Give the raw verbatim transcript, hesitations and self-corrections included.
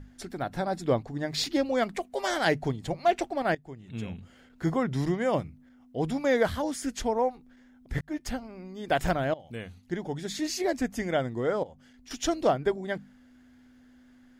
쓸 때 나타나지도 않고 그냥 시계 모양 조그마한 아이콘이 정말 조그마한 아이콘이 있죠. 음. 그걸 누르면 어둠의 하우스처럼 댓글창이 나타나요. 네. 그리고 거기서 실시간 채팅을 하는 거예요. 추천도 안 되고 그냥